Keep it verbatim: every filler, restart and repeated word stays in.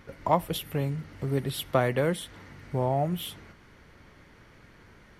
offspring with spiders, worms,